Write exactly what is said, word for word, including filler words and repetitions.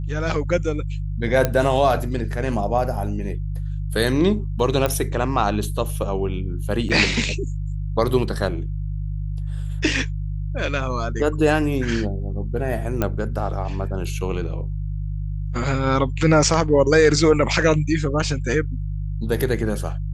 يا لهوي بجد والله. بجد انا وهو قاعدين بنتخانق مع بعض على المينيت. فاهمني؟ برضه نفس الكلام مع الاستاف او الفريق اللي معاك، برضه متخلف. يا لهوي بجد عليكم. يعني ربنا يعيننا بجد على عامة الشغل ده. آه ربنا يا صاحبي والله يرزقنا بحاجه نضيفه بقى عشان تعبنا. ده كده كده صح.